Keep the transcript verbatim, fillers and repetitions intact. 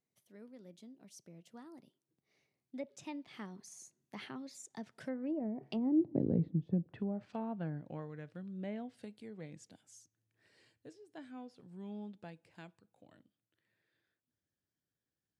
through religion or spirituality. The tenth house, the house of career and relationship to our father or whatever male figure raised us. This is the house ruled by Capricorn.